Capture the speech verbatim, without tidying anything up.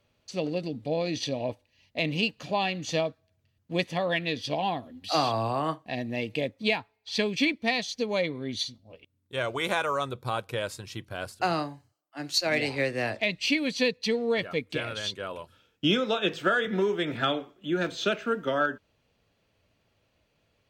the little boys off, and he climbs up with her in his arms. Aww. And they get, yeah. So she passed away recently. Yeah, we had her on the podcast, and she passed away. Oh, I'm sorry yeah. to hear that. And she was a terrific yeah, guest. Janet Angello. You, it's very moving how you have such regard